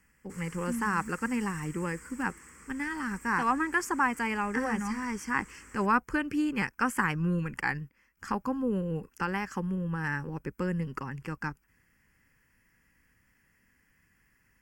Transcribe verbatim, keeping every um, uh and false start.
ปลุกในโทรศัพท์แล้วก็ในไลน์ด้วยคือแบบมันน่ารักอะแต่ว่ามันก็สบายใจเราด้วยเนาะใช่ใช่แต่ว่าเพื่อนพี่เนี่ยก็สายมูเหมือนกันเขาก็มูตอนแรกเขามูมาวอลเปเปอร์หนึ่งก่อนเกี่ยวกับ